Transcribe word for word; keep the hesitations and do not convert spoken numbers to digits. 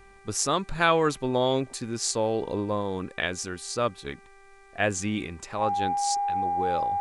But some powers belong to the soul alone as their subject, as the intelligence and the will.